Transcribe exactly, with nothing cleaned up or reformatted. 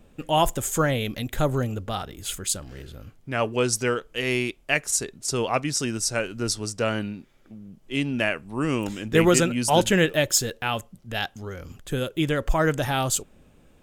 off the frame and covering the bodies for some reason. Now, was there a exit? So obviously this ha- this was done in that room, and there was an alternate the... exit out that room to either a part of the house